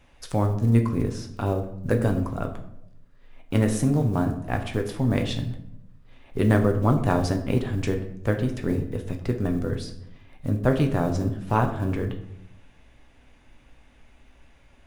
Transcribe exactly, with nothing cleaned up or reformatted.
formed the nucleus of the Gun Club. In a single month after its formation, it numbered one thousand eight hundred thirty-three effective members and thirty thousand five hundred